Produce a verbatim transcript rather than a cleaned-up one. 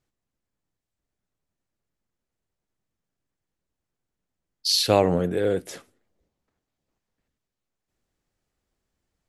Sarmaydı, evet.